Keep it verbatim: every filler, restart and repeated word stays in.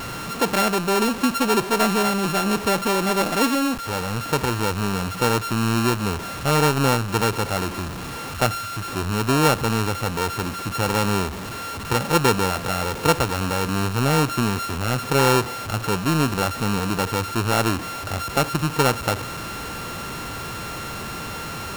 To práve boli tí, čo boli považovaní za nepriateľe nového režimu. Slovensko prežilo v minulom storočí nie jednu, ale rovno dve totality. Fašistickú hnedú a po nej zasa bolševickú červenú. Pre obe bola práve propaganda jedným z najúčinnejších nástrojov, ako vyniť vlastnému obyvateľstvu hlavy a spacifikovať tak